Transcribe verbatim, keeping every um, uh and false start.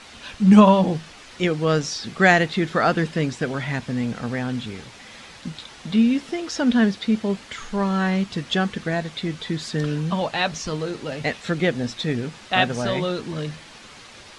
No, it was gratitude for other things that were happening around you. D do you think sometimes people try to jump to gratitude too soon? Oh, absolutely. And forgiveness too, by the way. Absolutely.